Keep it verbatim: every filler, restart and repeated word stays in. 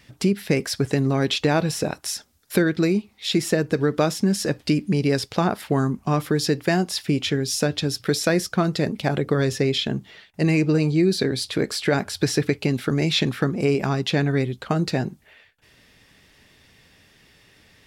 deepfakes within large datasets. Thirdly, she said the robustness of Deep Media's platform offers advanced features such as precise content categorization, enabling users to extract specific information from A I-generated content.